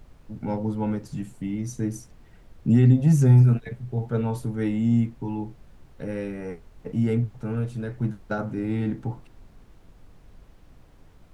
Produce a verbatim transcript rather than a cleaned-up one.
em alguns momentos difíceis. E ele dizendo, né, que o corpo é nosso veículo, é, e é importante, né, cuidar dele, porque